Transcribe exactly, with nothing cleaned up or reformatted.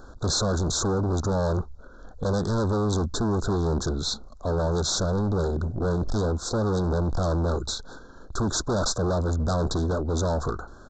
The sergeant's sword was drawn, and at intervals of two or three inches, along its shining blade, were impaled fluttering one-pound notes, to express the lavish bounty that was offered.